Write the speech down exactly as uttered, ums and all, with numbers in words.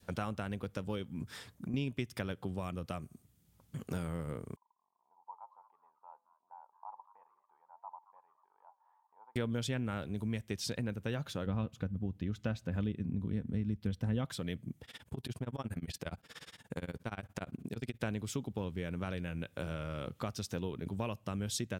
Tämä on tämä, että voi niin pitkälle kuin vaan tota, öö, voi katsoakin, niin nämä arvot periytyy ja nämä tavat periytyy. Ja jotenkin on myös jännää niin miettiä itse ennen tätä jaksoa aika hauskaa, että me puhuttiin just tästä, ihan li, niin kuin, ei liittynyt tähän jaksoon, niin puhuttiin just meidän vanhemmista. Ja, öö, tämä, että jotenkin tämä niin kuin sukupolvien välinen öö, katsastelu niin kuin valottaa myös sitä,